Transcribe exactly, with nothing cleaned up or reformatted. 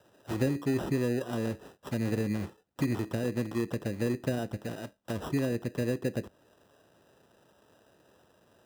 s veľkou silou, ale samozrejme, keďže tá energia je taká veľká a taká tá sila je taká veľká, tak